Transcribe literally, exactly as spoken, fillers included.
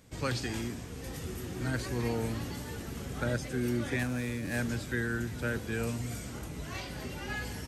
Place to eat. Nice little fast food, family atmosphere type deal.